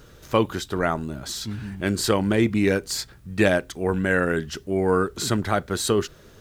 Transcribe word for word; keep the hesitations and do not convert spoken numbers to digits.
focused around this. Mm-hmm. And so maybe it's debt or marriage or some type of social